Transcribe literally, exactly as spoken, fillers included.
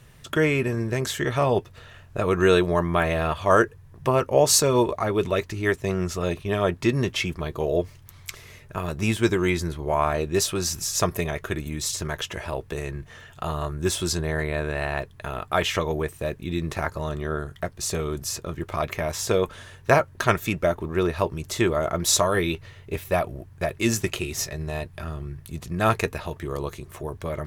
it's great, and thanks for your help. That would really warm my uh, heart. But also, I would like to hear things like, you know, I didn't achieve my goal. Uh, these were the reasons why. This was something I could have used some extra help in. Um, this was an area that uh, I struggle with that you didn't tackle on your episodes of your podcast. So that kind of feedback would really help me too. I, I'm sorry if that that is the case and that um, you did not get the help you were looking for, but I'm